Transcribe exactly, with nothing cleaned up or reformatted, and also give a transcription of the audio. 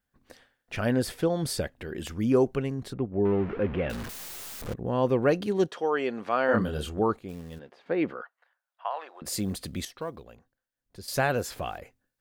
China's film sector is reopening to the world again. But while the regulatory environment is working in its favor, Hollywood seems to be struggling to satisfy